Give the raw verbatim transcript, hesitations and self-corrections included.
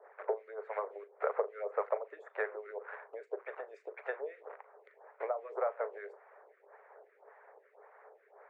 у нас будет формироваться автоматически, я говорил, вместо пятидесяти пяти дней на возврат там через